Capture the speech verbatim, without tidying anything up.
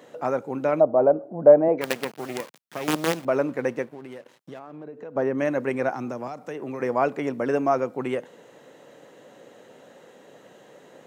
அதற்கு உண்டான பலன் உடனே கிடைக்கக்கூடிய, கைமேல் பலன் கிடைக்கக்கூடிய, யாமிருக்க பயமேன் அப்படிங்கிற அந்த வார்த்தை உங்களுடைய வாழ்க்கையில் பலிதமாகக்கூடிய